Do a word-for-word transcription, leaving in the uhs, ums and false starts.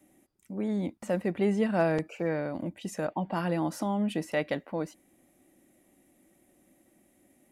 Oui, ça me fait plaisir euh, qu'on puisse en parler ensemble. Je sais à quel point aussi